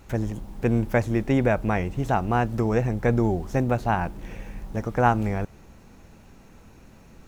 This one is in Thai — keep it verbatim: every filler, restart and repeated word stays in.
เป็น facility แบบใหม่ที่สามารถดูได้ทั้งกระดูกเส้นประสาทและก็กล้ามเนื้อ